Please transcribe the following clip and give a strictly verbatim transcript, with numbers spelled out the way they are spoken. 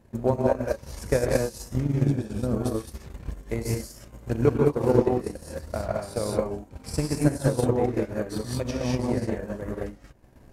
The one that, that scares users the most is the look of the raw data set. Uh, so single sensor raw data is much easier than